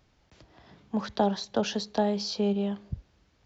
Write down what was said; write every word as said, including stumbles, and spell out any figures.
мухтар сто шестая серия